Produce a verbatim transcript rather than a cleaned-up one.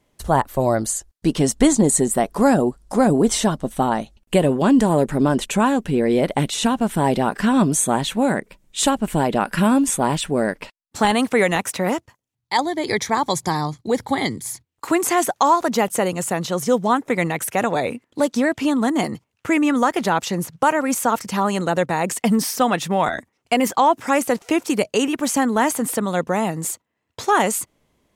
platforms. Because businesses that grow, grow with Shopify. Get a one dollar per month trial period at shopify.com slash work. Shopify.com slash work. Planning for your next trip? Elevate your travel style with Quince. Quince has all the jet-setting essentials you'll want for your next getaway, like European linen, premium luggage options, buttery soft Italian leather bags, and so much more. And is all priced at fifty to eighty percent less than similar brands. Plus,